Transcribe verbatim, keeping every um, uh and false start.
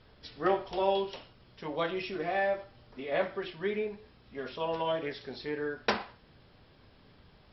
real close to what you should have, the amperage reading, your solenoid is considered